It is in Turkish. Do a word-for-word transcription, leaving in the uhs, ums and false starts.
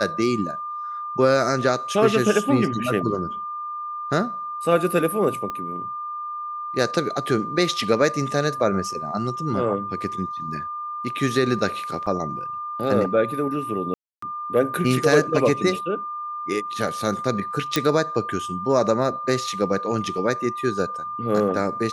değiller. Bu anca altmış beş Sadece yaş üstü telefon gibi bir insanlar şey mi? kullanır. Ha? Sadece telefon açmak gibi mi? Ya tabii atıyorum beş gigabayt internet var mesela. Anladın mı? Ha. Paketin içinde. iki yüz elli dakika falan böyle. Ha, hani belki de ucuzdur onlar. Ben kırk İnternet paketi işte. E, sen tabii kırk gigabayt bakıyorsun. Bu adama beş gigabayt on gigabayt yetiyor zaten. Ha. Hatta beş